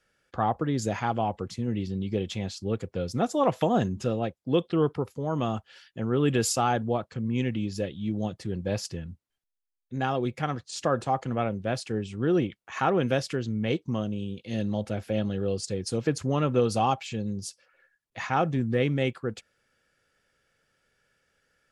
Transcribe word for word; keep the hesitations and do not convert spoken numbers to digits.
properties that have opportunities, and you get a chance to look at those. And that's a lot of fun to like look through a pro forma and really decide what communities that you want to invest in. Now that we kind of started talking about investors, really, how do investors make money in multifamily real estate? So if it's one of those options, how do they make return?